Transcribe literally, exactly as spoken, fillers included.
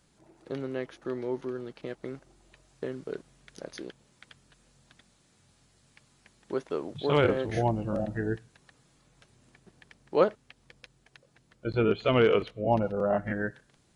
in the next room over in the camping bin, but that's it. With the workbench. Somebody wanted around here. What? I said there's somebody that was wanted around here.